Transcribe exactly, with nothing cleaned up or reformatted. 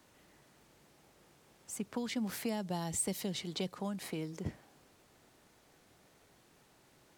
סיפור שמופיע בספר של ג'ק הורנפילד,